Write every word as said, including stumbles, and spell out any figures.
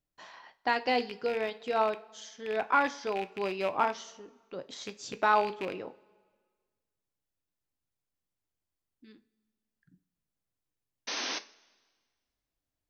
大概一个人就要吃二十欧左右，二十对，十七八欧左右。嗯。